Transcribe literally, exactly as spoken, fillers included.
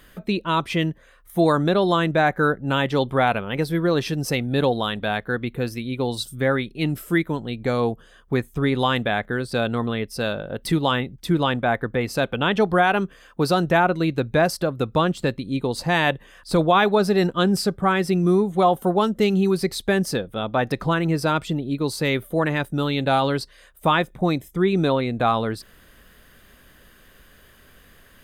The option for middle linebacker Nigel Bradham. I guess we really shouldn't say middle linebacker because the Eagles very infrequently go with three linebackers. Uh, normally it's a, a two line two linebacker base set, but Nigel Bradham was undoubtedly the best of the bunch that the Eagles had. So why was it an unsurprising move? Well, for one thing, he was expensive. Uh, by declining his option, the Eagles saved four point five million dollars, five point three million dollars